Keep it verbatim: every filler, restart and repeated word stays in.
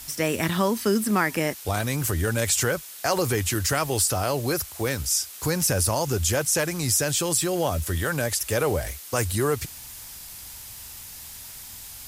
Stay at Whole Foods Market. Planning for your next trip? Elevate your travel style with Quince. Quince has all the jet-setting essentials you'll want for your next getaway, like Europe.